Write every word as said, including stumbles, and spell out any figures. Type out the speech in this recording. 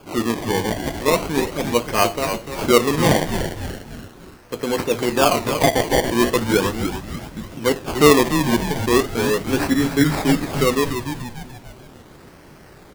безусловно, спрашиваю адвоката все равно, потому что когда вы подделали, вы все равно начали совершить историю.